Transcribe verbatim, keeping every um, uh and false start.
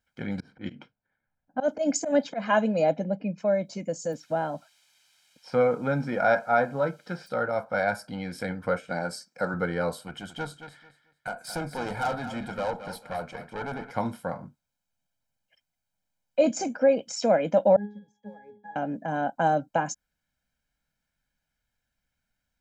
getting to speak. Oh, thanks so much for having me. I've been looking forward to this as well. So, Lindsay, I, I'd like to start off by asking you the same question I ask everybody else, which is just uh, simply, how did you develop this project? Where did it come from? It's a great story, the origin story um, uh, of basketball.